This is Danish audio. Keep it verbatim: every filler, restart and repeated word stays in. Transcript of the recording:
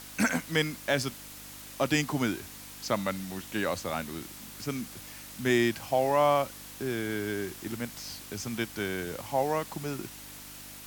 Men altså, og det er en komedie, som man måske også har regnet ud. Sådan med et horror øh, element, sådan lidt øh, horror-komedie.